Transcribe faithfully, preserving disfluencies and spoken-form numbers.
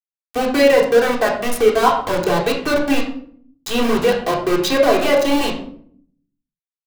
Buffet रेस्टॉरंटातली सेवा अजापीत करपी जी म्हजे अपेक्षे भायली आशिल्ली.